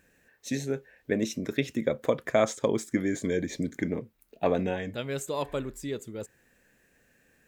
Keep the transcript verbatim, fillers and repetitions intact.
Siehst du, wenn ich ein richtiger Podcast-Host gewesen wäre, hätte ich es mitgenommen. Aber nein. Dann wärst du auch bei Lucia zu Gast.